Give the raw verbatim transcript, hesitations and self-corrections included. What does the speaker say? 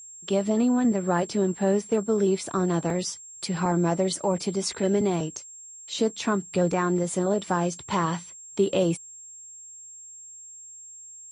give anyone the right to impose their beliefs on others, to harm others or to discriminate. Should Trump go down this ill-advised path, the ace